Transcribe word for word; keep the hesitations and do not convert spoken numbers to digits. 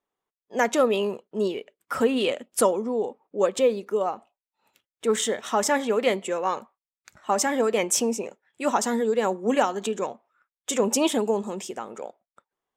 那证明你可以走入我这一个，就是好像是有点绝望，好像是有点清醒，又好像是有点无聊的这种这种精神共同体当中。